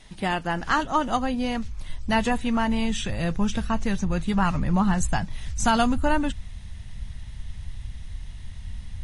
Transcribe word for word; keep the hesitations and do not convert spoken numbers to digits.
کردن. الان آقای نجفی منش پشت خط ارتباطی برنامه ما هستن. سلام میکنم.